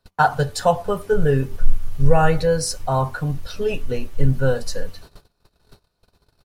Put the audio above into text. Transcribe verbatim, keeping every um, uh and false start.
At the top of the loop, riders are completely inverted.